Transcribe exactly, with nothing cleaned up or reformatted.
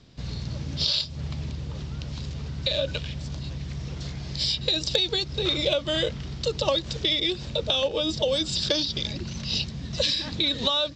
And his favorite thing ever to talk to me about was always fishing. He loved